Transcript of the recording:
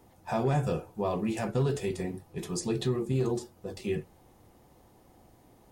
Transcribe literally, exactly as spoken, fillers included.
However, while rehabilitating, it was later revealed that he had